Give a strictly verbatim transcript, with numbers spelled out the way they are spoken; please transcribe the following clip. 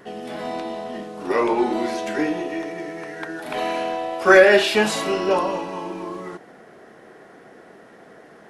grows drear, precious Lord.